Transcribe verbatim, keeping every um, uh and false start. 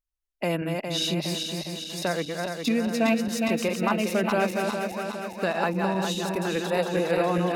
And she started doing things to get money for drugs that I know she's going to regret later on.